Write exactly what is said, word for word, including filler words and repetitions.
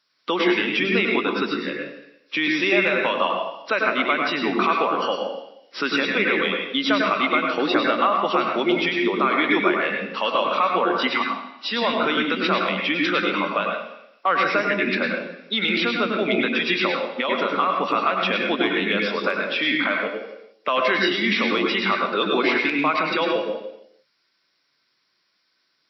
都是敌军内部的自己人。据 C N N 报道，在塔利班进入喀布尔后，此前被认为已向塔利班投降的阿富汗国民军有大约六百人逃到喀布尔机场，希望可以登上美军撤离航班。二十三日凌晨，一名身份不明的狙击手瞄准阿富汗安全部队人员所在的区域开火，导致其与守卫机场的德国士兵发生交火。